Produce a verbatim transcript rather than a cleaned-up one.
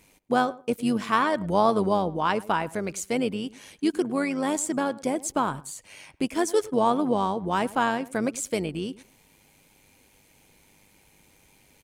Well, if you had wall-to-wall Wi-Fi from Xfinity, you could worry less about dead spots. Because with wall-to-wall Wi-Fi from Xfinity,